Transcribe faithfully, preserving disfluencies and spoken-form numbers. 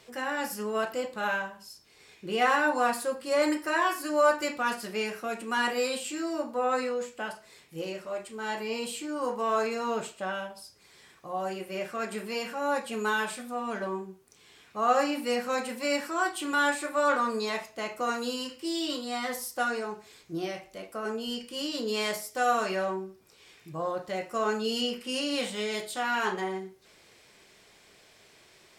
Złoty pas, biała sukienka, złoty pas, wychodź Marysiu, bo już czas, wychodź Marysiu, bo już czas. Oj, wychodź, wychodź, masz wolą, oj, wychodź, wychodź, masz wolą, niech te koniki nie stoją, niech te koniki nie stoją, bo te koniki życzane